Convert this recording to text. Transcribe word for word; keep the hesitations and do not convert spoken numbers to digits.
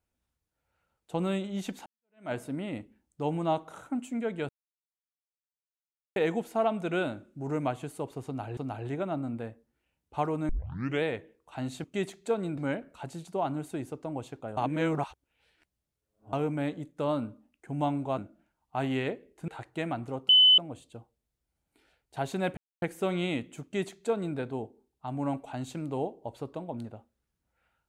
저는 이십삼 절의 말씀이 너무나 큰 충격이었어요. 애굽 사람들은 물을 마실 수 없어서 난리가 났는데 바로는 물에 관심 있기 직전임을 가지지도 않을 수 있었던 것일까요? 아메우라 마음에 있던 교만과 아예 등 닫게 만들었던 것이죠. 자신의 백성이 죽기 직전인데도 아무런 관심도 없었던 겁니다.